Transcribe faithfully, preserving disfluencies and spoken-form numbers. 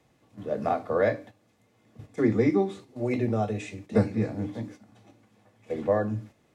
Is that not correct? Three legals? We do not issue T. Yeah, I think so. Beg your pardon?